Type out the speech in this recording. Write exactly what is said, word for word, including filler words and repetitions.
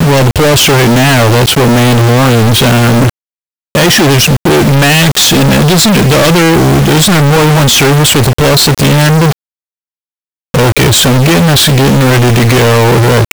Well, plus right now, that's what Mandalorian's on. Actually, there's Max, and isn't it the other, isn't there more than one service with the plus at the end? Okay, so I'm getting us getting ready to go.